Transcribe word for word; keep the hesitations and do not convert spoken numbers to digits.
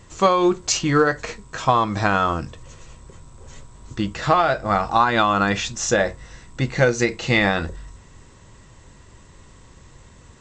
photeric compound. Because, well, ion I should say, because it can